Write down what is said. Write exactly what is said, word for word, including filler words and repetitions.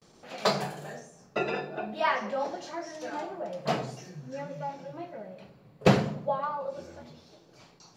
Yeah, don't put charger in the microwave. I just nearly fell into the microwave while it was about to heat.